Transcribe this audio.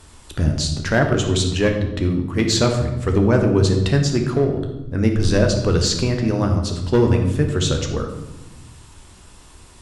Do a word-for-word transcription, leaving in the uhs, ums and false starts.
Hence, the trappers were subjected to great suffering, for the weather was intensely cold, and they possessed but a scanty allowance of clothing fit for such work.